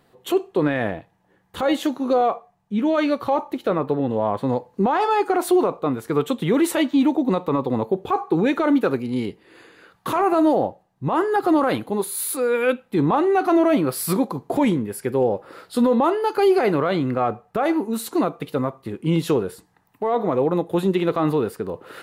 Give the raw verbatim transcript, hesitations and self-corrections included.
ちょっとね、体色が、色合いが変わってきたなと思うのは、その、前々からそうだったんですけど、ちょっとより最近色濃くなったなと思うのは、こうパッと上から見たときに、体の真ん中のライン、このスーっていう真ん中のラインがすごく濃いんですけど、その真ん中以外のラインがだいぶ薄くなってきたなっていう印象です。これはあくまで俺の個人的な感想ですけど。